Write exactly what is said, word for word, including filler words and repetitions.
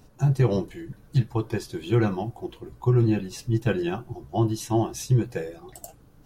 Interrompu, il proteste violemment contre le colonialisme italien en brandissant un cimeterre.